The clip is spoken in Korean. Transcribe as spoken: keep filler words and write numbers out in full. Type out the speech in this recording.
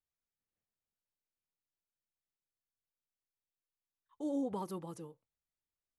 오, 맞아, 맞아.